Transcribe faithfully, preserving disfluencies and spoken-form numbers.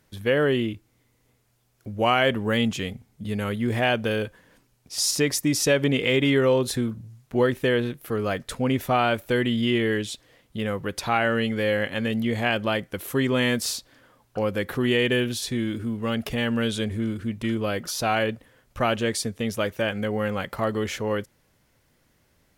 was very wide ranging. You know, you had the sixty, seventy, eighty year olds who worked there for like twenty-five, thirty years, you know, retiring there. And then you had like the freelance or the creatives who, who run cameras and who, who do like side projects and things like that. And they're wearing like cargo shorts.